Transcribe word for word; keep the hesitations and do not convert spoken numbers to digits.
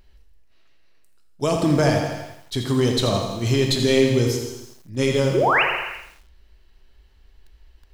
Welcome back to Career Talk. We're here today with Nada